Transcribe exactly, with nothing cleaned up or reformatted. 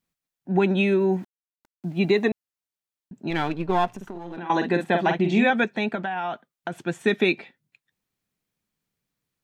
when you you did the, you know, you go off to school and all that good stuff, like, did you ever think about a specific